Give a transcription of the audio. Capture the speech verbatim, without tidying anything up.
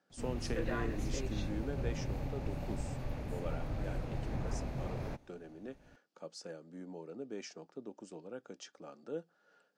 Son çeyreğe ilişkin büyüme beş nokta dokuz olarak, yani Ekim-Kasım Aralık dönemini kapsayan büyüme oranı beş nokta dokuz olarak açıklandı.